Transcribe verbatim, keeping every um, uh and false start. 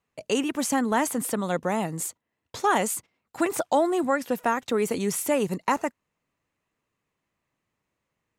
eighty percent less than similar brands. Plus, Quince only works with factories that use safe and ethical